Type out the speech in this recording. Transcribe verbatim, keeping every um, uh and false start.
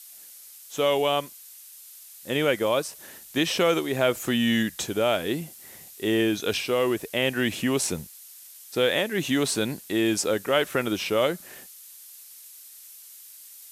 So, um, anyway, guys, this show that we have for you today is a show with Andrew Hewison. So Andrew Hewison is a great friend of the show.